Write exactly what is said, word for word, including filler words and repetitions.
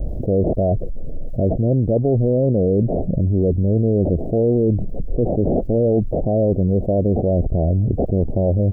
Greystock has men double her own age, and who had known her as a forward, suspicious, spoiled child in her father's lifetime, would still call her